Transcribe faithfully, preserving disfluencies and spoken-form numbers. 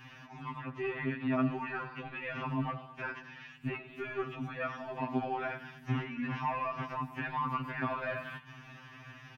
Ning